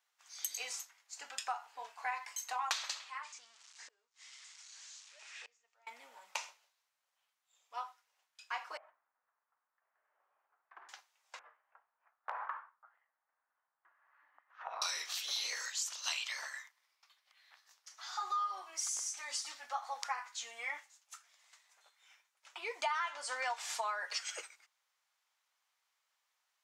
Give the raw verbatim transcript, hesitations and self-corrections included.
is Stupid Butthole Crack Dog Catting Coup is the brand new one. Well, I quit. Five years later. Hello, Mister Stupid Butthole Crack Junior Your dad was a real fart.